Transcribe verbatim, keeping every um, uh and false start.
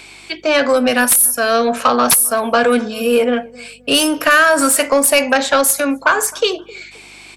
que tem aglomeração, falação, barulheira. E em casa você consegue baixar os filmes quase que